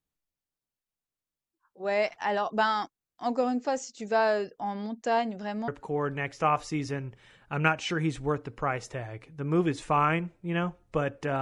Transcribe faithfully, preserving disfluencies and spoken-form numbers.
Ouais, alors ben encore une fois, si tu vas euh, en montagne, vraiment. Ripcord next off season, I'm not sure he's worth the price tag. The move is fine, you know, but. Uh...